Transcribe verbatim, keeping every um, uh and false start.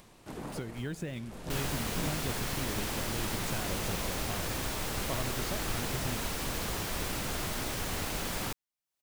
So you're saying Blazing Angel Pursuit is the Blazing Saddles of the car? one hundred percent. one hundred percent.